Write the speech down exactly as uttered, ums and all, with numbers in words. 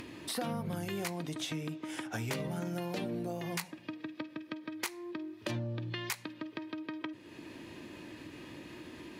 Sa mai undici io a lungo